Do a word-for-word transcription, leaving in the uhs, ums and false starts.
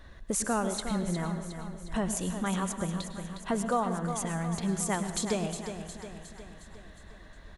The Scarlet Pimpernel, Percy, my husband, has gone on this errand himself today.